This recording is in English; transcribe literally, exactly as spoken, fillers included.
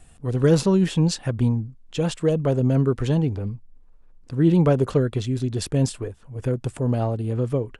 Where the resolutions have been just read by the member presenting them, the reading by the clerk is usually dispensed with, without the formality of a vote.